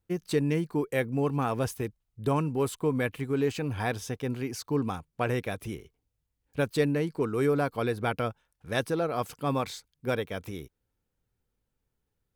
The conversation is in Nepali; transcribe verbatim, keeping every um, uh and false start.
चेन्नईको एग्मोरमा अवस्थित done Bosco matriculation higher secondary स्कुलमा पढेका थिए र चेन्नईको लोयोला कलेजबाट ब्याचलर अफ कमर्स गरेका थिए।